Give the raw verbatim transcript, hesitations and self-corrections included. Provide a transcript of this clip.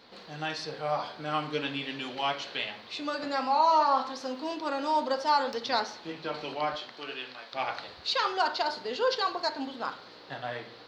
And I said, oh, now I'm going to need a new watch band. Și mă gândeam, ah, trebuie să-mi cumpăr o nouă brățară de ceas. Picked up the watch and put it in my pocket. Și am luat ceasul de jos și l-am băgat în buzunar. And I